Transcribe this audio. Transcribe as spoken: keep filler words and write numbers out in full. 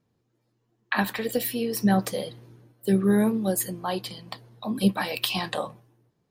After the fuse melted, the room was enlightened only by a candle.